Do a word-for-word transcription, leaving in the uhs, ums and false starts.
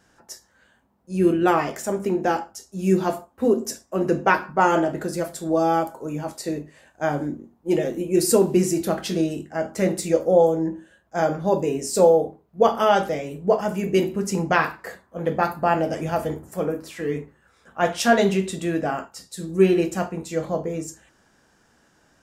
you like, something that you have put on the back burner because you have to work, or you have to, um, you know, you're so busy to actually uh, tend to your own um, hobbies. So what are they? What have you been putting back on the back burner that you haven't followed through? I challenge you to do that, to really tap into your hobbies.